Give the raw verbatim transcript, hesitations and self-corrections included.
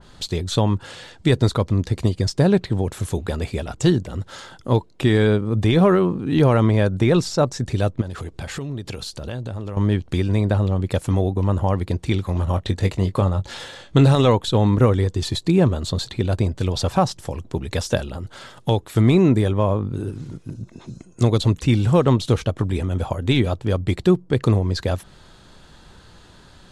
steg som vetenskapen och tekniken ställer till vårt förfogande hela tiden. Och eh, det har att göra med dels att se till att människor är personligt rustade. Det handlar om utbildning, det handlar om vilka förmågor man har, vilken tillgång man har till teknik och annat. Men det handlar också om rörlighet i systemen som ser till att inte låsa fast folk på olika ställen. Och för min del var något som tillhör de största problemen vi har, det är ju att vi har byggt upp ekonomiska